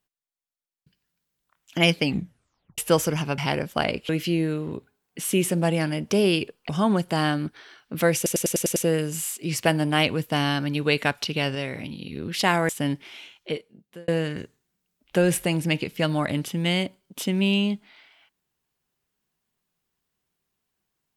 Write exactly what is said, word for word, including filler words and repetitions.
And I think I still sort of have a head of like, if you see somebody on a date, go home with them versus you spend the night with them and you wake up together and you shower, and it, the, those things make it feel more intimate to me.